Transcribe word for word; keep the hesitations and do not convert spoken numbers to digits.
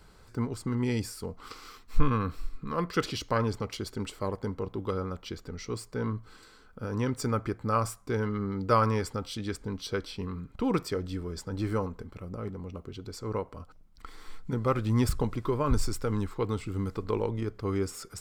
W tym ósmym miejscu. Hmm. No przecież Hiszpania jest na trzydziestym czwartym, Portugalia na trzydziestym szóstym, Niemcy na piętnastym, Dania jest na trzydziestym trzecim, Turcja o dziwo jest na dziewiątym, prawda? Ile można powiedzieć, że to jest Europa. Najbardziej nieskomplikowany system, nie wchodząc już w metodologię, to jest